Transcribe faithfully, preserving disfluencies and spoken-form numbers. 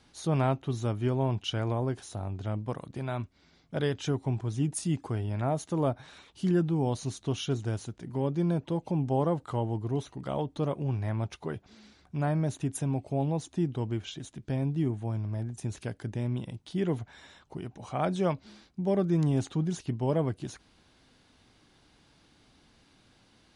sonatu za violončelo Aleksandra Borodina. Reč je o kompoziciji koja je nastala hiljadu osamsto šezdesete. godine tokom boravka ovog ruskog autora u Nemačkoj. Naime, sticem okolnosti, dobivši stipendiju Vojno-medicinske akademije Kirov, koju je pohađao, Borodin je studijski boravak iz